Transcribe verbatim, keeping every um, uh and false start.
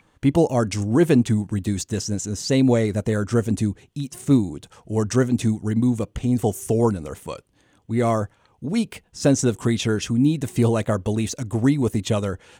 People are driven to reduce distance in the same way that they are driven to eat food or driven to remove a painful thorn in their foot. We are weak, sensitive creatures who need to feel like our beliefs agree with each other